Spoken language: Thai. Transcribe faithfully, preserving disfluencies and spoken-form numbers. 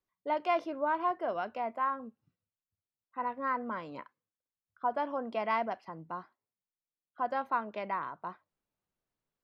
แล้วแกคิดว่า ถ้าเกิดว่าแกจ้าง พนักงานใหม่อะ เขาจะทนแกได้แบบฉันเปล่า? เขาจะฟังแกด่าเปล่า?